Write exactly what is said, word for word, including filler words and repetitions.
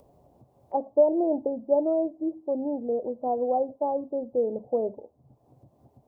Actualmente ya no es disponible usar Wi-Fi desde el juego.